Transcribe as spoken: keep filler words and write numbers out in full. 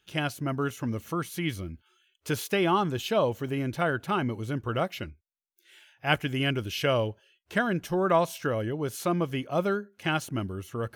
cast members from the first season to stay on the show for the entire time it was in production. After the end of the show, Karen toured Australia with some of the other cast members for a